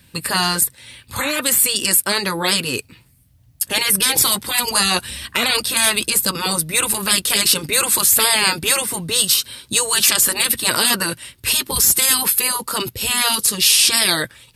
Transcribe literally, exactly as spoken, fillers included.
because privacy is underrated. And it's getting to a point where I don't care if it's the most beautiful vacation, beautiful sun, beautiful beach, you with your significant other, people still feel compelled to share